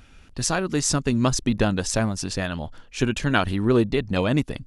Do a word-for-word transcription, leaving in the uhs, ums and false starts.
Decidedly something must be done to silence this animal, should it turn out he really did know anything.